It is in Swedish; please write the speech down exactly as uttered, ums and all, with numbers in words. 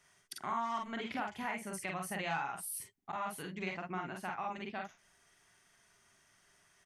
Ja, men det är klart Kajsa ska vara seriös. Alltså, du vet att man så här, ja men det är klart